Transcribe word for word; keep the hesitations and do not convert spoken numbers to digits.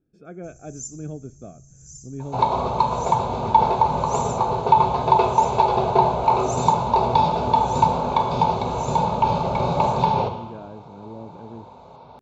I got. I just let me hold this thought. Let me hold. It.